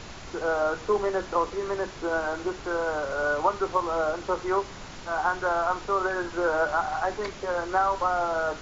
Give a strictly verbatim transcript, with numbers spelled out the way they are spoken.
uh, two minutes or three minutes uh, in this uh, uh, wonderful uh, interview. Uh, and uh, I'm sure there is, uh, I think uh, now uh,